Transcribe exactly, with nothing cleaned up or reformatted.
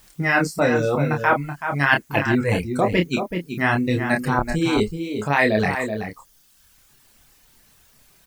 งานเสริมนะครับงานอดิเรกก็เป็นอีกงานหนึ่งนะครับที่ใครหลายๆหลายๆ